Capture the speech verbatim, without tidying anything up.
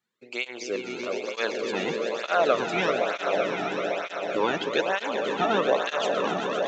الجيمز الأول اه لو فيها هوايات وكده يعني اه